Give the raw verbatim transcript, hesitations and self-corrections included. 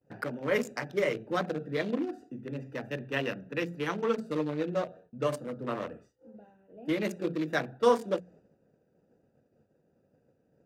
Como veis, aquí hay cuatro triángulos y tienes que hacer que hayan tres triángulos solo moviendo dos rotuladores. Vale. Tienes que utilizar todos los